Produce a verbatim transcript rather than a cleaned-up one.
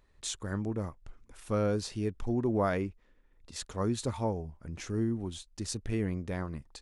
scrambled up. The furs he had pulled away disclosed a hole, and True was disappearing down it.